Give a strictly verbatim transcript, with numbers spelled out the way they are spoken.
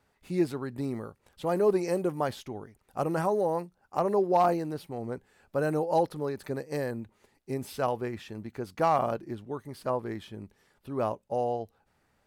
He is a redeemer. So I know the end of my story. I don't know how long. I don't know why in this moment, but I know ultimately it's going to end in salvation because God is working salvation throughout all